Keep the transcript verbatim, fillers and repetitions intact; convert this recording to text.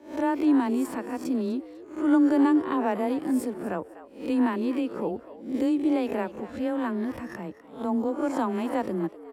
तुरा दैमानि साखाथिनि फुलुंगोनां आबादारि ओनसोलफोराव दैमानि दैखौ दै बिलाइग्रा फुख्रियाव लांनो थाखाय दंग'फोर जावनाय जादोंमोन।